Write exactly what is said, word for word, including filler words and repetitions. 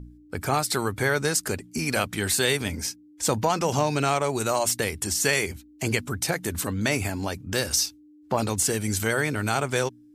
The cost to repair this could eat up your savings. So bundle home and auto with Allstate to save and get protected from mayhem like this. Bundled savings variant are not available.